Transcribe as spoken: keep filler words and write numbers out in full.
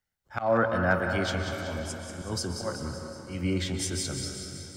power and navigation performance, and most important, aviation systems.